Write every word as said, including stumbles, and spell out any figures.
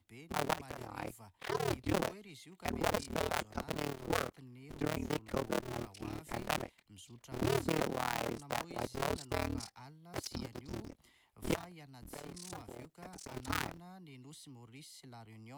Bene Mariva, I due su capelli during the COVID nineteen pandemic. We realized that like most things, alla sia new, vai a nazino a fiuca, anana, ni nusi Maurice la Réunion.